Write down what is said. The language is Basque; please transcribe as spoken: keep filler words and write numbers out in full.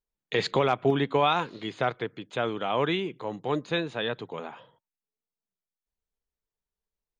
Eskola publikoa gizarte pitzadura hori konpontzen saiatuko da.